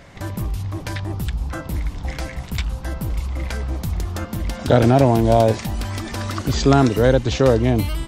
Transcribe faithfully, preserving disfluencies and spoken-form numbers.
Got another one, guys. He slammed it right at the shore again.